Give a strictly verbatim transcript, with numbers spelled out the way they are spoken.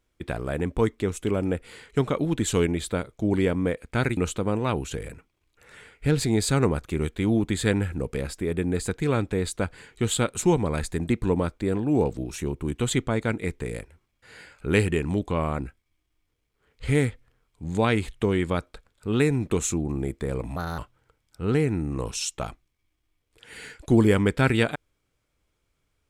Tällainen poikkeustilanne, jonka uutisoinnista kuulijamme tarinostavan lauseen. Helsingin Sanomat kirjoitti uutisen nopeasti edenneestä tilanteesta, jossa suomalaisten diplomaattien luovuus joutui tosipaikan eteen. Lehden mukaan he vaihtoivat lentosuunnitelmaa lennosta. Kuulijamme Tarja